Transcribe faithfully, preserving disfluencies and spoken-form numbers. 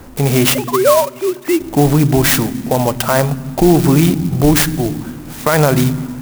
Inhalation. Couvrir bouche. One more time. Couvrir bouche. Finally,